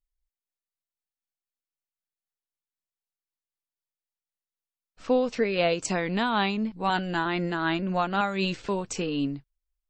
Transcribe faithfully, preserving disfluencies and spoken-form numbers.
four three eight zero nine one nine nine one R E fourteen